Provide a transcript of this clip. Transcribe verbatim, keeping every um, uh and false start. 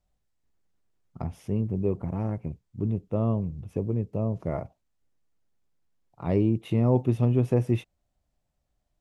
Assim, entendeu? Caraca, bonitão, você é bonitão, cara. Aí tinha a opção de você assistir.